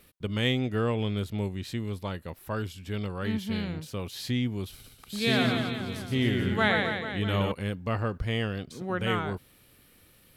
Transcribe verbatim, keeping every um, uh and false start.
the main girl in this movie, she was like a first generation, mm-hmm. so she was she yeah. was here, right? You know, and but her parents were they not. were